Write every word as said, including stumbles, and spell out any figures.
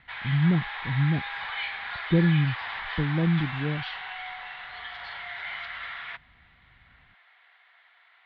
nuts and nuts, getting in splendid work.